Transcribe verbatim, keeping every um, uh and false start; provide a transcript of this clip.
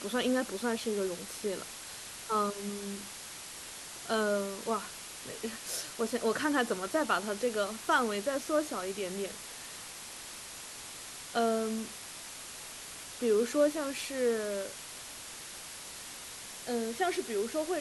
不算，应该不算是一个容器了。嗯，呃，哇，我先我看看怎么再把它这个范围再缩小一点点。嗯，比如说像是，嗯，像是比如说会